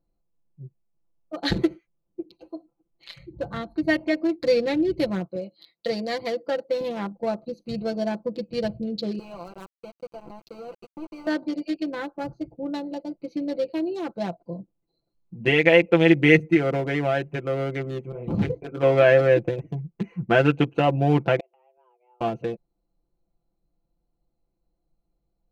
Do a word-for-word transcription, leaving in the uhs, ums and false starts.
तो तो आपके साथ क्या कोई ट्रेनर नहीं थे वहाँ पे? ट्रेनर हेल्प करते हैं आपको, आपकी स्पीड वगैरह आपको कितनी रखनी चाहिए और आप कैसे करना चाहिए, और इतनी तेज आप गिर गए कि नाक वाक से खून आने लगा, किसी ने देखा नहीं यहाँ पे आपको? देखा, एक तो मेरी बेइज्जती और हो गई वहां इतने लोगों के बीच में, इतने लोग आए हुए थे। मैं तो चुपचाप मुंह उठा के वहां से